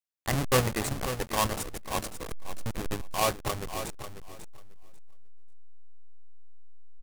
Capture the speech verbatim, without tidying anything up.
Any permutation for the corners of the process of including odd permutations.